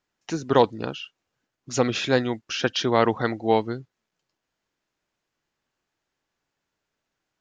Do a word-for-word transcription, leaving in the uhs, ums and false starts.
"Ty zbrodniarz?" w zamyśleniu przeczyła ruchem głowy.